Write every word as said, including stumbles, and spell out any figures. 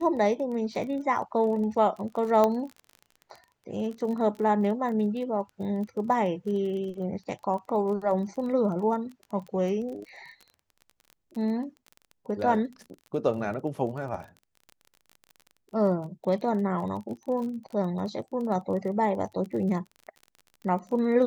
hôm đấy thì mình sẽ đi dạo cầu vợ cầu Rồng. Thì trùng hợp là nếu mà mình đi vào ừ, thứ bảy thì sẽ có cầu Rồng phun lửa luôn ở cuối ừ, cuối Là tuần. cuối tuần nào nó cũng phun hay phải? Ở cuối tuần nào nó cũng phun, thường nó sẽ phun vào tối thứ bảy và tối chủ nhật. Nó phun lửa